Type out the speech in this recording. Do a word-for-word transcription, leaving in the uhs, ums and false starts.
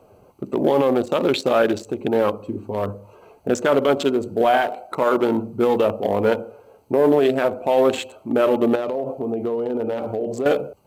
but the one on this other side is sticking out too far. And it's got a bunch of this black carbon buildup on it. Normally you have polished metal to metal when they go in and that holds it.